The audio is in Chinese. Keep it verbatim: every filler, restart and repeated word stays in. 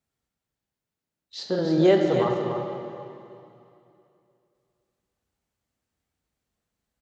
是椰子吗？